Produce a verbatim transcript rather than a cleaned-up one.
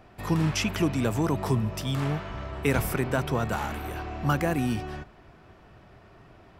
con un ciclo di lavoro continuo e raffreddato ad aria, magari